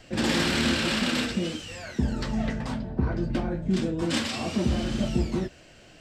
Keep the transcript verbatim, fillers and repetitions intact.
I just bought a Cuban link. Also got a couple